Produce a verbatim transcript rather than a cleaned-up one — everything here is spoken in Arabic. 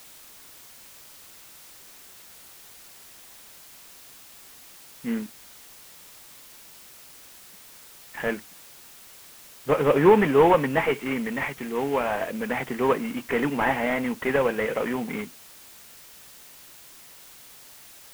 مم. حلو. ر- رأيهم اللي هو من ناحية ايه، من ناحية اللي هو من ناحية اللي هو ي- يتكلموا معاها يعني وكده، ولا رأيهم ايه؟